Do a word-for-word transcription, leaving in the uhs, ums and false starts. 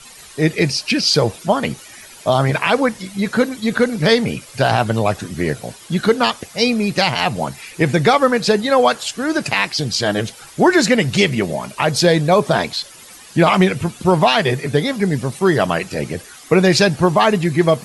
It, it's just so funny. I mean, I would, you couldn't, you couldn't pay me to have an electric vehicle. You could not pay me to have one. If the government said, you know what, screw the tax incentives, we're just going to give you one, I'd say, no, thanks. You know, I mean, pr- provided, if they give it to me for free, I might take it. But if they said, provided you give up